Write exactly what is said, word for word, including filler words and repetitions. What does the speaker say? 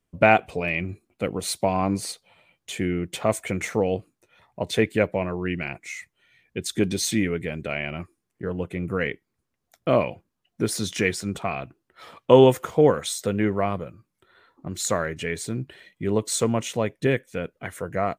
bat plane that responds to tough control, I'll take you up on a rematch. It's good to see you again, Diana. You're looking great. Oh, this is Jason Todd. Oh, of course, the new Robin. I'm sorry, Jason. You look so much like Dick that I forgot